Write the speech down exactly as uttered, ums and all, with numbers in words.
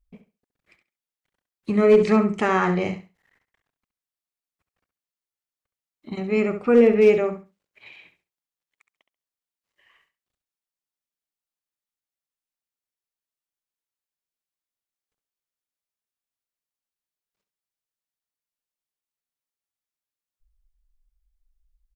in orizzontale. È vero, quello è vero.